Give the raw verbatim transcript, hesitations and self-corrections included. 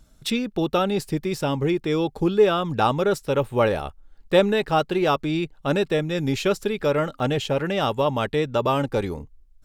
પછી પોતાની સ્થિતિ સાંભળી તેઓ ખુલ્લેઆમ ડામરસ તરફ વળ્યા, તેમને ખાતરી આપી અને તેમને નિઃશસ્ત્રીકરણ અને શરણે આવવા માટે દબાણ કર્યું.